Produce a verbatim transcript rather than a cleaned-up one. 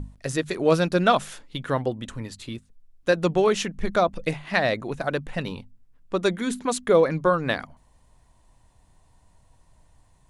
As if it wasn't enough, he grumbled between his teeth, that the boy should pick up a hag without a penny, but the goose must go and burn now.